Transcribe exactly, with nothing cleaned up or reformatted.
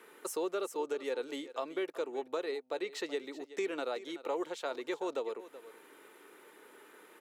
ಸೋದರ ಸೋದರಿಯರಲ್ಲಿ ಅಂಬೇಡ್ಕರ್ ಒಬ್ಬರೇ ಪರೀಕ್ಷೆಯಲ್ಲಿ ಉತ್ತೀರ್ಣರಾಗಿ ಪ್ರೌಢಶಾಲೆಗೆ ಹೋದವರು.